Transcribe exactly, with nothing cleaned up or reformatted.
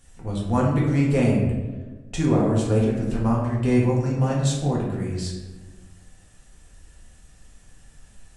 was one degree gained. Two hours later, the thermometer gave only minus four degrees.